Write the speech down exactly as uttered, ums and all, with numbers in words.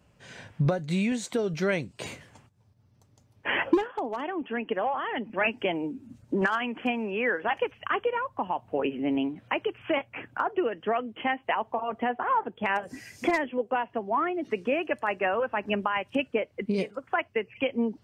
But do you still drink? No, I don't drink at all. I haven't drank in nine, ten years. I get I get alcohol poisoning. I get sick. I'll do a drug test, alcohol test. I'll have a ca casual glass of wine at the gig if I go, if I can buy a ticket. It, yeah. it looks like it's getting